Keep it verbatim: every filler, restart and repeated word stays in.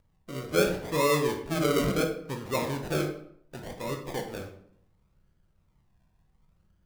Let's show two elements, for example, ten and five problem.